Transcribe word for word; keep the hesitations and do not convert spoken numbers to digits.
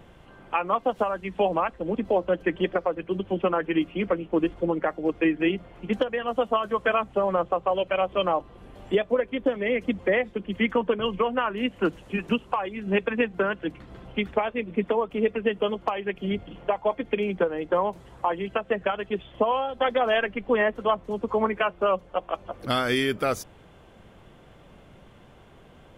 A nossa sala de informática, muito importante aqui para fazer tudo funcionar direitinho, para a gente poder se comunicar com vocês aí. E também a nossa sala de operação, nossa sala operacional. E é por aqui também, aqui perto, que ficam também os jornalistas de, dos países representantes, que, fazem, que estão aqui representando os países aqui da COP trinta, né? Então, a gente está cercado aqui só da galera que conhece do assunto comunicação. Aí, tá